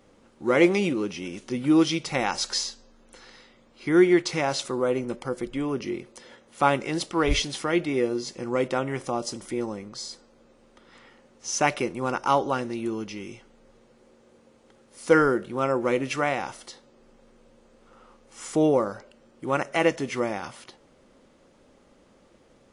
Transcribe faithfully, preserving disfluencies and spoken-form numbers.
Writing a eulogy, the eulogy tasks. Here are your tasks for writing the perfect eulogy. Find inspirations for ideas and write down your thoughts and feelings. Second, you want to outline the eulogy. Third, you want to write a draft. Four, you want to edit the draft.